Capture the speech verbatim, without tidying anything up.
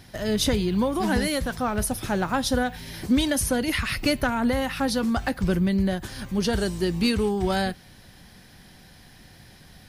شيء. الموضوع هذا يتقع على صفحة العاشرة من الصريحة، حكيت على حجم أكبر من مجرد بيرو و